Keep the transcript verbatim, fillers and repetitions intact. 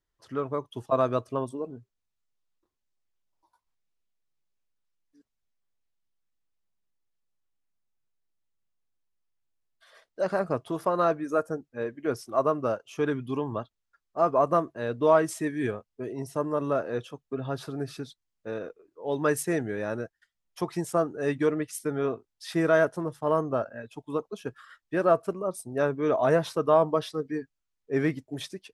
Hatırlıyorum kanka. Tufan abi hatırlamaz olur mu? Ya kanka Tufan abi zaten e, biliyorsun adam da şöyle bir durum var. Abi adam e, doğayı seviyor. Böyle insanlarla e, çok böyle haşır neşir e, olmayı sevmiyor. Yani çok insan e, görmek istemiyor. Şehir hayatını falan da e, çok uzaklaşıyor. Bir ara hatırlarsın yani böyle Ayaş'la dağın başına bir eve gitmiştik.